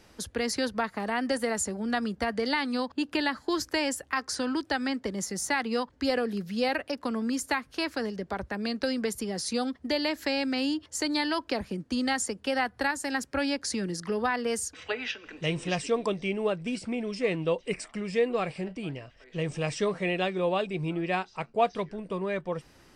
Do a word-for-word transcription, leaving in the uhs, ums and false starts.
Los precios bajarán desde la segunda mitad del año y que el ajuste es absolutamente necesario. Pierre Olivier, economista jefe del Departamento de Investigación del F M I, señaló que Argentina se queda atrás en las proyecciones globales. La inflación continúa disminuyendo, excluyendo a Argentina. La inflación general global disminuirá a cuatro punto nueve por ciento.